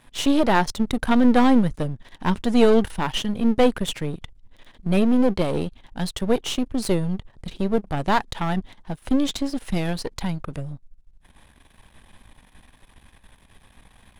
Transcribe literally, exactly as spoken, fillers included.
She had asked him to come and dine with them after the old fashion in Baker Street, naming a day as to which she presumed that he would by that time have finished his affairs at Tankerville.